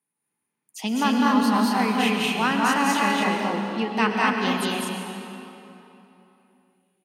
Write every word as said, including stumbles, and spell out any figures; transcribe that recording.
請問我想去荃灣沙咀隧道要搭乜嘢車？